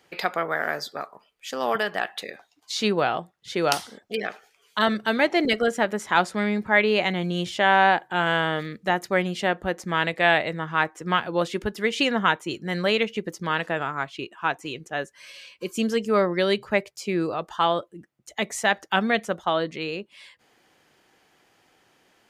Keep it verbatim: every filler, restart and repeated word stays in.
Tupperware as well. She'll order that too. She will. She will. Yeah. Um, Amrit and Nicholas have this housewarming party, and Anisha, um, that's where Anisha puts Monica in the hot. Mo- well, she puts Rishi in the hot seat, and then later she puts Monica in the hot seat, hot seat, and says, "It seems like you are really quick to apol- accept Amrit's apology."